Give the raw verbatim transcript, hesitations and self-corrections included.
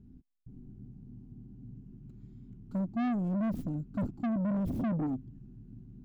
Какой, Алиса, какой был ошибок?